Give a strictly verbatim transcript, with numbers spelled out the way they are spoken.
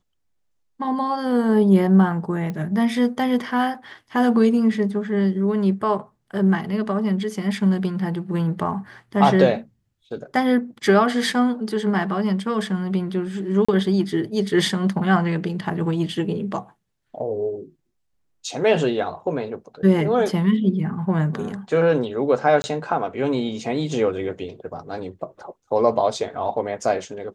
猫猫的也蛮贵的，但是但是它它的规定是，就是如果你报呃买那个保险之前生的病，它就不给你报。但啊，是对，是的。但是只要是生，就是买保险之后生的病，就是如果是一直一直生同样这个病，它就会一直给你报。哦，前面是一样的，后面就不对，因对，为前面是一样，后面不一嗯，样。就是你如果他要先看嘛，比如你以前一直有这个病，对吧？那你保投投了保险，然后后面再是那个